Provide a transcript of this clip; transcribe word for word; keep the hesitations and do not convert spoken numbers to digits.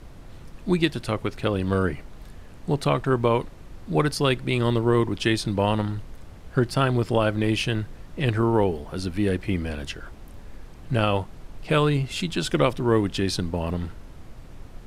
we get to talk with Kelly Murray. We'll talk to her about what it's like being on the road with Jason Bonham, her time with Live Nation, and her role as a V I P manager. Now, Kelly, she just got off the road with Jason Bonham.